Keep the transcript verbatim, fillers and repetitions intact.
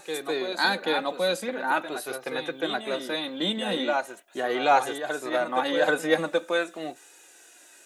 Que no puedes ah, ir. que ah, no pues, puedes ir. Ah, pues este, métete en la clase en línea y, y, y ahí la haces. Pues, y ahí la haces. Ahí, pues, sí, no, ahí, sí ya no te puedes como